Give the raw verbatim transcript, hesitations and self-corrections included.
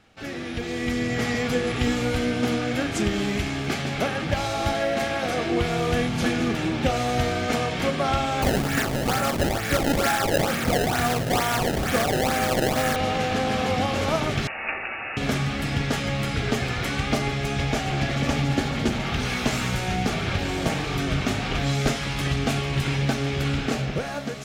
Believe in unity, and I am willing to compromise.